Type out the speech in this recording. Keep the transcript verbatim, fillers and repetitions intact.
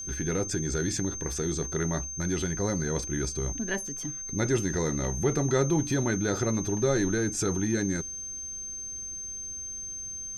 Федерации независимых профсоюзов Крыма. Надежда Николаевна, я вас приветствую. Здравствуйте. Надежда Николаевна, в этом году темой для охраны труда является влияние